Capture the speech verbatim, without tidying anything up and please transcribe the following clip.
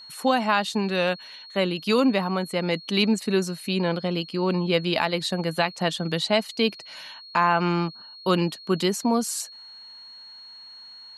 vorherrschende Religion. Wir haben uns ja mit Lebensphilosophien und Religionen hier, wie Alex schon gesagt hat, schon beschäftigt. Ähm, und Buddhismus